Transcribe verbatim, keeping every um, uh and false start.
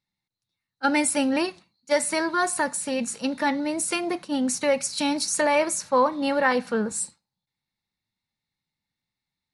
Amazingly, Da Silva succeeds in convincing the kings to exchange slaves for new rifles.